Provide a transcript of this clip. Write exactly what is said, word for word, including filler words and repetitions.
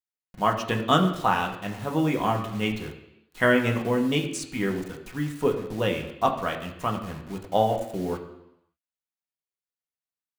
marched an unclad and heavily armed native, carrying an ornate spear with a three-foot blade upright in front of him with all four.